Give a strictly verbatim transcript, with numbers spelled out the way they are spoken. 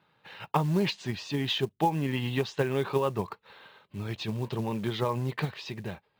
а мышцы все еще помнили ее стальной холодок. Но этим утром он бежал не как всегда.